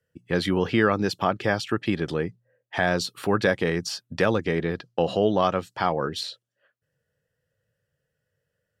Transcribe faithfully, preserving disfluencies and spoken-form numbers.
as you will hear on this podcast repeatedly, has for decades delegated a whole lot of powers